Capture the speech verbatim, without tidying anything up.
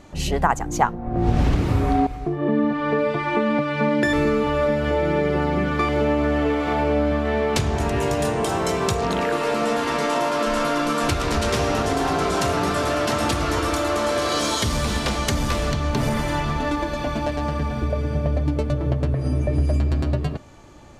十大奖项。